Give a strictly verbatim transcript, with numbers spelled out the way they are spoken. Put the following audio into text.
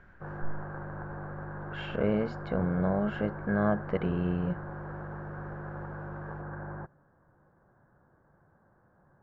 шесть умножить на три.